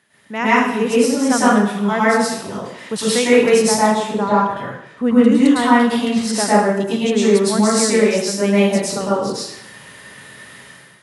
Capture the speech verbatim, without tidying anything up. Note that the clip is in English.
Matthew hastily summoned from the harvest field was straightway dispatched for the doctor, who in due time came to discover that the injury was more serious than they had supposed.